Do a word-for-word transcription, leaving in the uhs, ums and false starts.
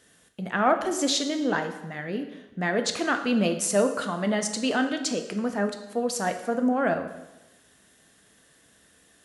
In our position in life, Mary, marriage cannot be made so common as to be undertaken without foresight for the morrow.